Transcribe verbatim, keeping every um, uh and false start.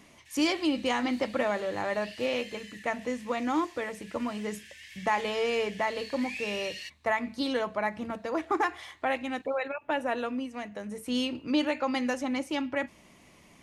Sí, definitivamente pruébalo. La verdad que, que el picante es bueno, pero sí como dices, dale, dale como que tranquilo para que no te vuelva, para que no te vuelva a pasar lo mismo. Entonces sí, mi recomendación es siempre